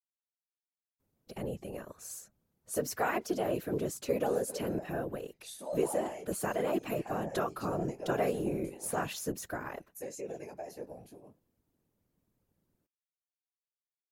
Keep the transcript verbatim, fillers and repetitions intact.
anything else. Subscribe today from just two dollars ten per week. Visit the saturday paper dot com dot a u slash subscribe.